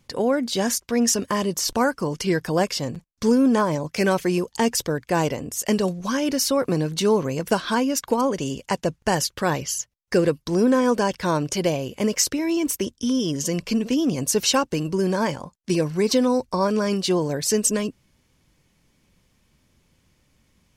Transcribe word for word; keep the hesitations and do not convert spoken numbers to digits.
or just bring some added sparkle to your collection, Blue Nile can offer you expert guidance and a wide assortment of jewelry of the highest quality at the best price. Go to Blue Nile dot com today and experience the ease and convenience of shopping Blue Nile, the original online jeweler since nineteen...